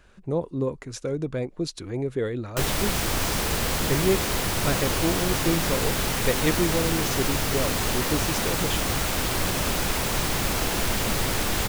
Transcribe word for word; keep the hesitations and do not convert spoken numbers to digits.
not look as though the bank was doing a very large business. And yet, I have always been told that everyone in the city dealt with this establishment.